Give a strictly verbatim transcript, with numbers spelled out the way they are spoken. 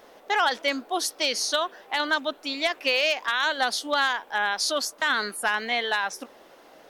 però al tempo stesso è una bottiglia che ha la sua uh, sostanza nella struttura